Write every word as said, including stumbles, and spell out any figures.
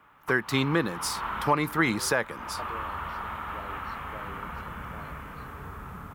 thirteen minutes, twenty-three seconds.